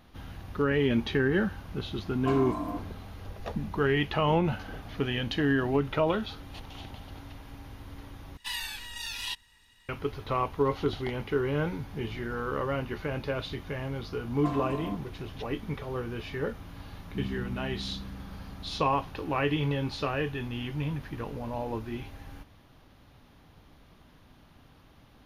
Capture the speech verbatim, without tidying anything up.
gray interior. This is the new gray tone for the interior wood colors. Up at the top roof as we enter in is your, around your Fantastic Fan is the mood lighting, which is white in color this year. Gives you a nice soft lighting inside in the evening if you don't want all of the